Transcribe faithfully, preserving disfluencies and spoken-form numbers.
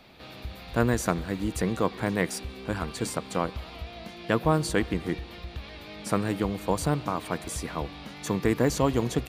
但係神係以整個 Plan X 去行出十災。有關水變血，神係用火山爆發嘅時候，從地底所湧出